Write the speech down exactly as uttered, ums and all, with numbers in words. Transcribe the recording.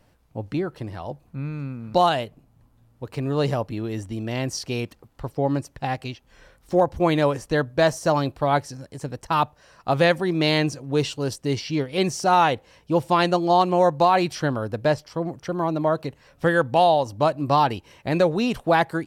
Well, beer can help, mm. but what can really help you is the Manscaped Performance Package four point oh. It's their best-selling product. It's at the top of every man's wish list this year. Inside, you'll find the Lawnmower Body Trimmer, the best trim- trimmer on the market for your balls, butt, and body, and the Weed Whacker